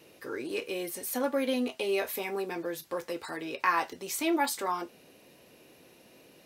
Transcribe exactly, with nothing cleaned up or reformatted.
is celebrating a family member's birthday party at the same restaurant